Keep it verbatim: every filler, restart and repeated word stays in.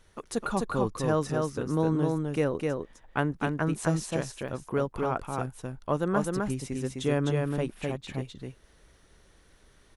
Doctor Cockle tells, tells us that Mullner's guilt, guilt and the, and the ancestor of Grillparzer are the masterpieces of German, German fate tragedy. tragedy.